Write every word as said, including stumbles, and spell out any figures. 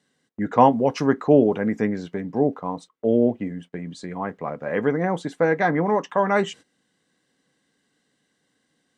You can't watch or record anything as it's being broadcast or use B B C iPlayer. But everything else is fair game. You want to watch Coronation?